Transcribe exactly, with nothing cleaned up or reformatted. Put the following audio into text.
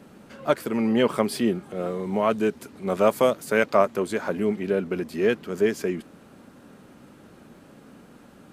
أكثر من مئة وخمسين معدة نظافة سيقع توزيعها اليوم إلى البلديات، وهذا سيتم